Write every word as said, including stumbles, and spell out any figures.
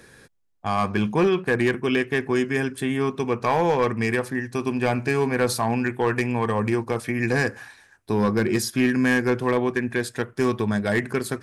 हाँ बिल्कुल, करियर को लेके कोई भी हेल्प चाहिए हो तो बताओ। और मेरा फील्ड तो तुम जानते हो, मेरा साउंड रिकॉर्डिंग और ऑडियो का फील्ड है। तो अगर इस फील्ड में अगर थोड़ा बहुत इंटरेस्ट रखते हो तो मैं गाइड कर सकता